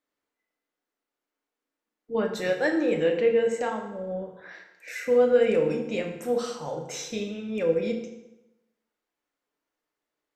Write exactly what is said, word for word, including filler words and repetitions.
我觉得你的这个项目说的有一点不好听，有一点